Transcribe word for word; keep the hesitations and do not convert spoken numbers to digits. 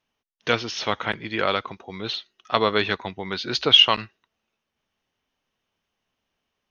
Das ist zwar kein idealer Kompromiss, aber welcher Kompromiss ist das schon?